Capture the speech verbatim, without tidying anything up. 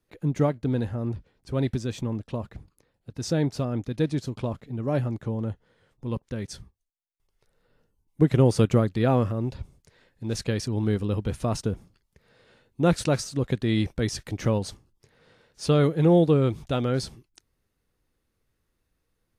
and dragged the minute hand to any position on the clock. At the same time, the digital clock in the right hand corner will update. We can also drag the hour hand. In this case, it will move a little bit faster. Next, let's look at the basic controls. So in all the demos,